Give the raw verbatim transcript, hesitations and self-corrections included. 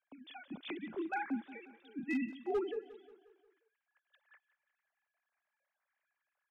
just a typical battlefield within its borders.